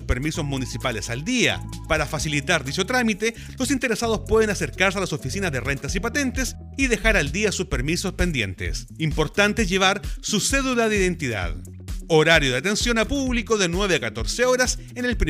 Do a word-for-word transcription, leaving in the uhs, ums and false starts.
permisos municipales al día. Para facilitar dicho trámite, los interesados pueden acercarse a las oficinas de rentas y patentes y dejar al día sus permisos pendientes. Importante llevar su cédula de identidad. Horario de atención a público de nueve a catorce horas en el primer